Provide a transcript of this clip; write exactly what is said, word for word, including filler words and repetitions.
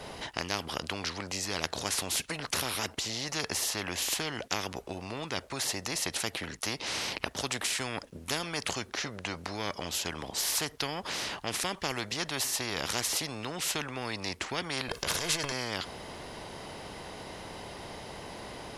Un arbre, donc je vous le disais, à la croissance ultra rapide, c'est le seul arbre au monde à posséder cette faculté. La production d'un mètre cube de bois en seulement sept ans. Enfin, par le biais de ses racines, non seulement il nettoie, mais il régénère.